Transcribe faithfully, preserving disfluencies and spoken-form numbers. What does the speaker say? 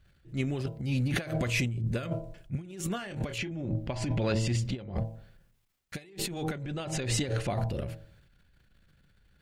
не может ни, никак починить, да? Мы не знаем, почему посыпалась система. Скорее всего, комбинация всех факторов.